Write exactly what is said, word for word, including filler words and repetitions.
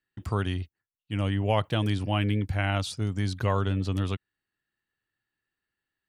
pretty. You know, you walk down these winding paths through these gardens, and there's a